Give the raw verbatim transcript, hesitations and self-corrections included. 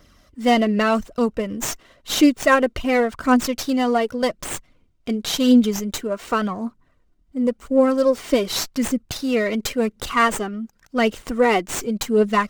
Then a mouth opens, shoots out a pair of concertina-like lips, and changes into a funnel, and the poor little fish disappear into a chasm like threads into a vacuum.